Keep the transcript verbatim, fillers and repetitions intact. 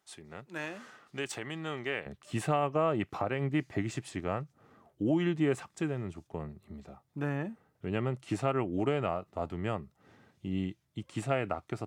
수 있는. 네. 근데 재밌는 게 기사가 이 발행 뒤 백이십 시간 오 일 뒤에 삭제되는 조건입니다. 네. 왜냐하면 기사를 오래 놔, 놔두면 이, 이 기사에 낚여서